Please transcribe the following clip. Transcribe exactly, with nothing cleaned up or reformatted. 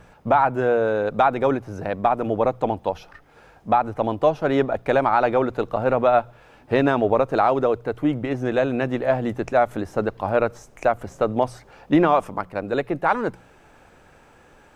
بعد بعد جوله الذهاب، بعد مباراه تمنتاشر، بعد تمنتاشر يبقى الكلام على جوله القاهره بقى. هنا مباراه العوده والتتويج باذن الله للنادي الاهلي تتلعب في الاستاد القاهره، تتلعب في استاد مصر. لينا واقفه مع الكلام ده. لكن تعالوا نت...